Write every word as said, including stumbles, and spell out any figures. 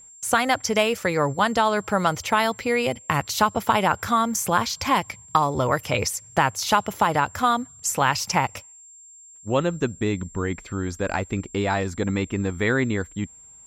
Sign up today for your one dollar per month trial period at shopify.com slash tech, all lowercase. That's shopify.com slash tech. One of the big breakthroughs that I think A I is going to make in the very near future